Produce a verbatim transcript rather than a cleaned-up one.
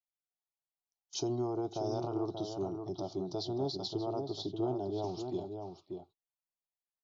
Soinu oreka ederra lortu zuen, eta fintasunez azpimarratu zituen area guztiak.